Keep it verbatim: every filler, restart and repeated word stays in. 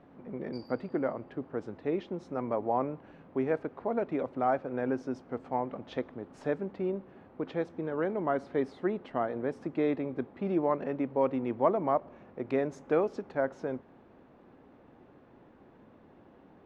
in, in particular on two presentations. Number one, we have a quality of life analysis performed on CheckMate seventeen, which has been a randomized phase three trial investigating the P D one antibody nivolumab against docetaxel